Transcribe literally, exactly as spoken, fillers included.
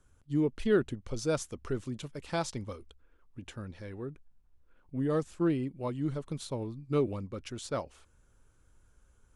"You appear to possess the privilege of a casting vote," returned Hayward. "We are three, while you have consulted no one but yourself."